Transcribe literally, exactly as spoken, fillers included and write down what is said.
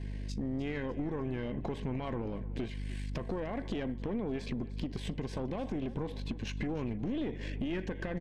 не уровня Космо Марвела. То есть в такой арке я бы понял, если бы какие-то суперсолдаты или просто типа шпионы были, и это как